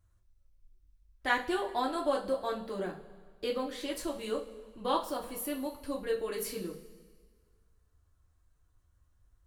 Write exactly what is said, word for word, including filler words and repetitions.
তাতেও অনবদ্য অন্তরা এবং সে ছবিও বক্স অফিসে মুখ থুবড়ে পড়েছিল।